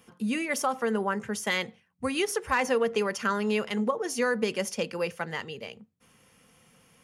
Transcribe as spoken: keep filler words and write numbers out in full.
You yourself are in the one percent. Were you surprised by what they were telling you? And what was your biggest takeaway from that meeting?